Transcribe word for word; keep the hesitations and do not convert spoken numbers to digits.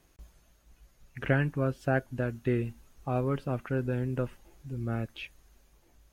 Grant was sacked that day, hours after the end of the match.